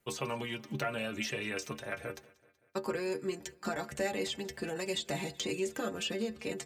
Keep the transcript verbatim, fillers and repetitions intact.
hanem hogy utána elviselje ezt a terhet. Akkor ő mint karakter és mint különleges tehetség izgalmas egyébként?